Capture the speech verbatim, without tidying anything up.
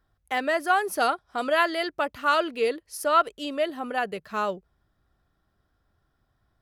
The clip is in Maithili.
एमेजौन सँ हमरा लेल पठाओल गेल सब ईमेल हमरा देखाउ।